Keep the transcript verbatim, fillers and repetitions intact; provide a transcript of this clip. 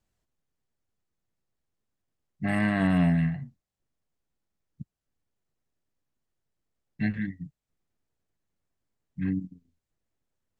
うーん。うん。うん。